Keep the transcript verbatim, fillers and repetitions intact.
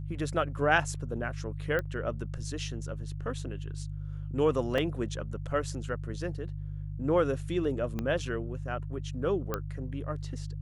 He does not grasp the natural character of the positions of his personages, nor the language of the persons represented, nor the feeling of measure without which no work can be artistic.